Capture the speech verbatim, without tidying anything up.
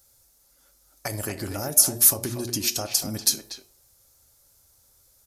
Ein Regionalzug verbindet die Stadt mit